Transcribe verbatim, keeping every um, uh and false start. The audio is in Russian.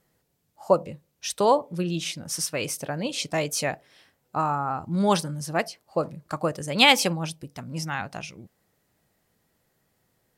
Хобби. Что вы лично со своей стороны считаете, а, можно называть хобби? Какое-то занятие, может быть, там, не знаю, даже